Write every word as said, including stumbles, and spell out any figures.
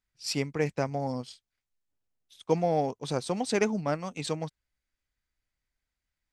Siempre estamos como, o sea, somos seres humanos y somos